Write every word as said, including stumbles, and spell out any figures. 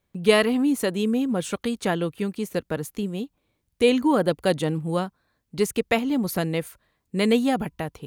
گیارہویں صدی میں مشرقی چالوکیوں کی سرپرستی میں تیلگو ادب کا جنم ہوا جس کے پہلے مصنف ننّیا بھٹہ تھے۔